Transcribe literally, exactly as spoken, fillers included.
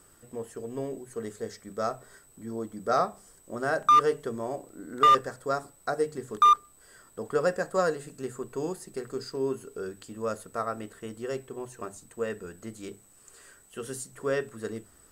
sur nom ou sur les flèches du bas, du haut et du bas, on a directement le répertoire avec les photos. Donc le répertoire avec les photos, c'est quelque chose euh, qui doit se paramétrer directement sur un site web dédié. Sur ce site web, vous allez